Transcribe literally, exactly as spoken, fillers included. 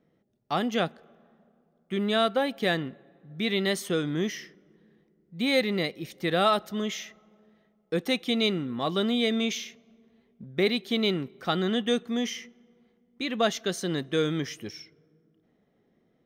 Ancak dünyadayken birine sövmüş, diğerine iftira atmış, ötekinin malını yemiş, berikinin kanını dökmüş, bir başkasını dövmüştür.